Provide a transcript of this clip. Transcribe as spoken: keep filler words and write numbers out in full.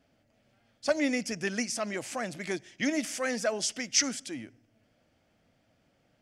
Some of you need to delete some of your friends because you need friends that will speak truth to you.